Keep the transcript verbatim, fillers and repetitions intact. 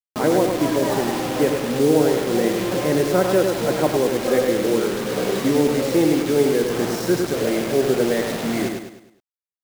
I want people to get more information. And it's not just a couple of executive orders. You will be seeing me doing this consistently over the next year.